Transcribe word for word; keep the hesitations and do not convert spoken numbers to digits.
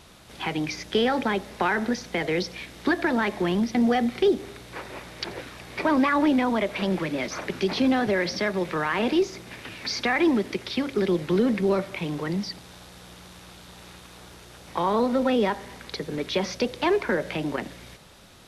having scaled-like barbless feathers, flipper-like wings, and webbed feet. Well, now we know what a penguin is, but did you know there are several varieties? Starting with the cute little blue dwarf penguins, all the way up to the majestic emperor penguin.